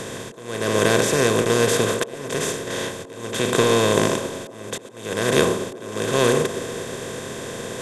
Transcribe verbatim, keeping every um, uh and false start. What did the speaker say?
como enamorarse de uno de sus clientes, un chico, un chico millonario, muy joven,